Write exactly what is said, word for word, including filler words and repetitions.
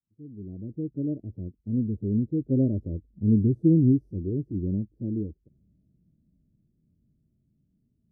गुलाबाचे कलर आसात आनी दसवणीचे कलर आसात आनी दसवण ही सगळे सिजनात चालू आसता.